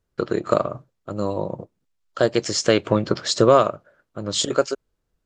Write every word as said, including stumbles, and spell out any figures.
というか、あの、解決したいポイントとしては、あの、就活